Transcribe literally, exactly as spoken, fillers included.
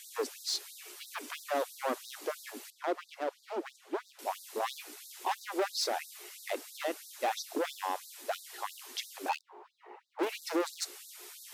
business. You can find out more about how we can help you with your smart life on your website at get dash guam dot com. Check them out. Reading to this